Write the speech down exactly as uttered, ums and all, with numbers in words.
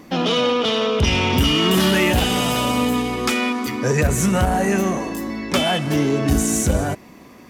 Я, я знаю по небесам.